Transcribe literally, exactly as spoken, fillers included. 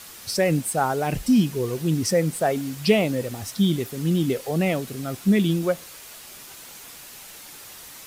senza l'articolo, quindi senza il genere maschile, femminile o neutro in alcune lingue,